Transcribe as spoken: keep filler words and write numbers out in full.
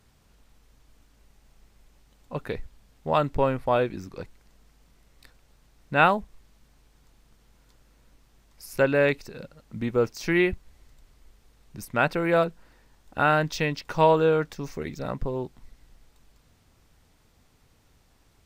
Okay, one point five is good. Now select uh, bevel tree, this material, and change color to, for example,